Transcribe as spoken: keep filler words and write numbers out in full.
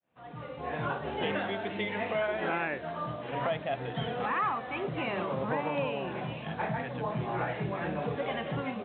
Yeah. Food potato fries. Nice. Fried catfish. Wow, thank you. Great. Look at the food.